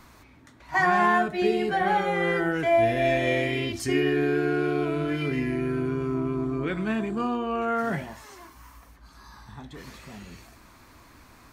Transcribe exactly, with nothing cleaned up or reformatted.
Happy birthday to you, and many more. Yes. one hundred twenty.